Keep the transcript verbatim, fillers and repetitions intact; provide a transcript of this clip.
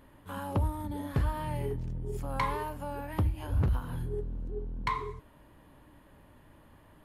I wanna hide forever in your heart.